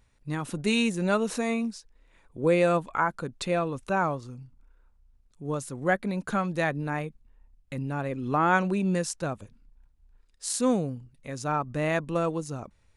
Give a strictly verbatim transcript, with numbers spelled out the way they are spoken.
Now for these and other things, whereof I could tell a thousand, was the reckoning come that night, and not a line we missed of it, soon as our bad blood was up.